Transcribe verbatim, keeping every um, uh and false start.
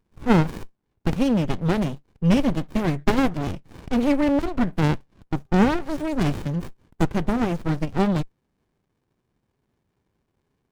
Hmm, but he needed money, needed it very badly, and he remembered that, of all his relations, the Cadores were the only